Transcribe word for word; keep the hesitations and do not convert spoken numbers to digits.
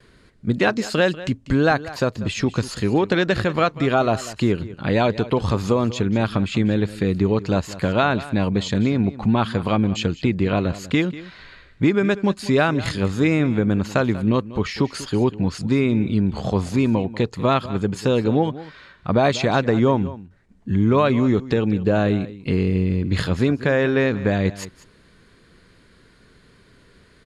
מדינת ישראל טיפלה קצת בשוק הסחירות על ידי חברת דירה להשכיר. היה את אותו חזון של מאה וחמישים אלף דירות להשכרה, לפני הרבה שנים הוקמה חברה ממשלתית דירה להשכיר, והיא באמת מוציאה מכרזים ומנסה לבנות פה שוק סחירות מוסדי עם חוזים ארוכי טווח, וזה בסדר גמור. הבעיה היא שעד היום לא היו יותר מדי אה, מכרזים כאלה, וההצ...